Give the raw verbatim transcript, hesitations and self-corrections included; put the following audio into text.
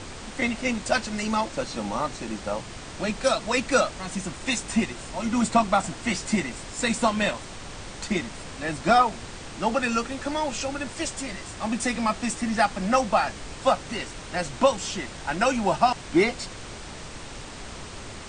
Can't you can't even touch him, Nemo? Touch your mom's titties, though. Wake up, wake up. I see some fish titties. All you do is talk about some fish titties. Say something else. Titties. Let's go. Nobody looking. Come on, show me them fish titties. I'll be taking my fish titties out for nobody. Fuck this. That's bullshit. I know you a hoe, bitch.